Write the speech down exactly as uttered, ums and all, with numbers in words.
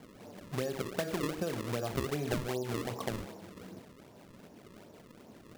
There is a speculation that a building double may occur.